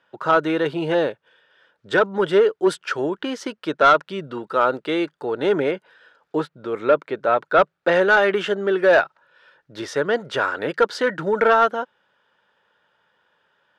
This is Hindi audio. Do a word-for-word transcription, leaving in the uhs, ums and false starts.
धोखा दे रही हैं। जब मुझे उस छोटी सी किताब की दुकान के कोने में उस दुर्लभ किताब का पहला एडिशन मिल गया, जिसे मैं जाने कब से ढूंढ रहा था।